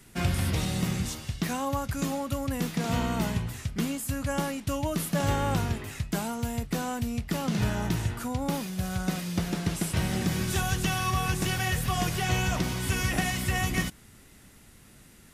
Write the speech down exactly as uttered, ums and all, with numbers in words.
乾くほど願いミスが糸を伝え誰かにかなこんなメッセージ